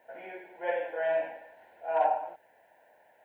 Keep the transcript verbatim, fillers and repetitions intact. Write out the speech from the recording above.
Are you ready for any? Uh,